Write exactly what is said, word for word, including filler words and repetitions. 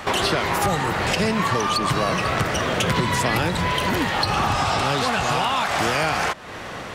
Chuck, former Penn coach as well. Big five. Nice what a block. Yeah.